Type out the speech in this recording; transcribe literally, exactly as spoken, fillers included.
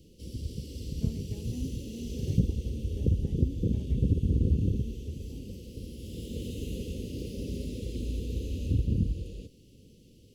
Dans les dernières semaines de la campagne d'Allemagne, arrête instantanément septembre.